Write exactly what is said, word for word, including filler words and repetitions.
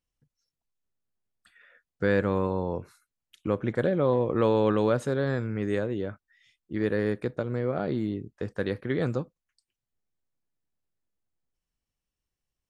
Pero lo aplicaré, lo, lo, lo voy a hacer en mi día a día y veré qué tal me va y te estaría escribiendo.